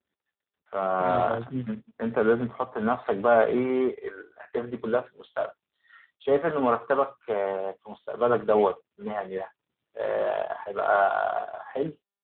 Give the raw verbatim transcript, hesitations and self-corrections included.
فانت لازم تحط لنفسك بقى ايه الاهداف دي كلها في المستقبل. شايف ان مرتبك في مستقبلك دوت المهني ده هيبقى حلو